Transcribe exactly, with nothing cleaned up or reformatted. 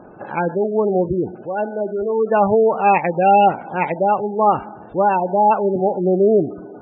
عدو مبين، وأن جنوده أعداء أعداء الله وأعداء المؤمنين.